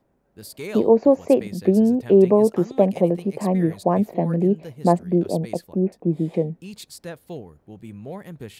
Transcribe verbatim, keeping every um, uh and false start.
He also said being able to spend quality time with one's family must be an active decision. Each step forward will be more ambitious.